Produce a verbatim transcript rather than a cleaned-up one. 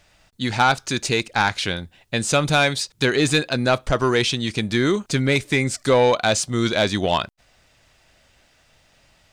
You have to take action. And sometimes there isn't enough preparation you can do to make things go as smooth as you want.